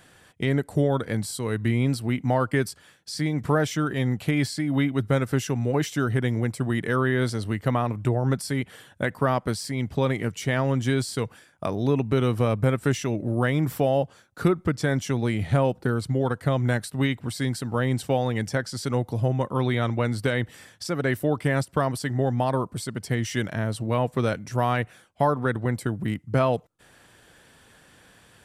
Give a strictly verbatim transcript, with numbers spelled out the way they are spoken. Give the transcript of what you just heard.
in corn and soybeans. Wheat markets seeing pressure in K C wheat with beneficial moisture hitting winter wheat areas as we come out of dormancy. That crop has seen plenty of challenges, so a little bit of uh, beneficial rainfall could potentially help. There's more to come next week. We're seeing some rains falling in Texas and Oklahoma early on Wednesday. Seven-day forecast promising more moderate precipitation as well for that dry, hard red winter wheat belt.